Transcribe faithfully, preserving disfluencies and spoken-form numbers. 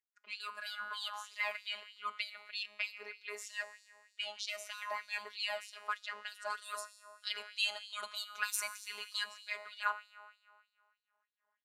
kilogram Bob's red mill gluten free peg replacer तीनशे साठ M L real सफरचंदाचा रस आणि तीन कोडको क्लासिक सिलिकॉन स्पॅटुला